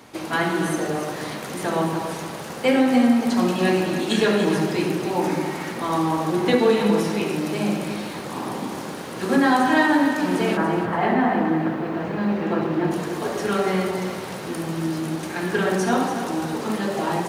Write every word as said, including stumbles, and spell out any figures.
많이 있어요. 그래서 때로는 정인이가 되게 이기적인 모습도 있고 어, 못돼 보이는 모습도 있는데 어, 누구나 사람은 굉장히 많이 다양한 면이 생각이 들거든요. 겉으로는 음, 안 그런 척, 어, 조금 더 나아진